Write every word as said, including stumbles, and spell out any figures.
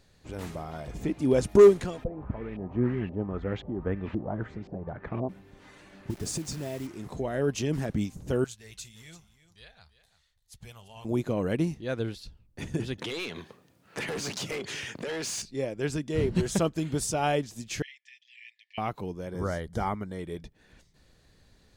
Presented by fifty West Brewing Company, Paul Rainer Junior and Jim Ozarski, your Bengals beat writer for Cincinnati dot com. With the Cincinnati Enquirer. Jim, happy Thursday to you. Yeah. It's been a long week already. Yeah, there's there's a game. There's a game. There's yeah, there's a game. There's something besides the trade deadline debacle that has right. dominated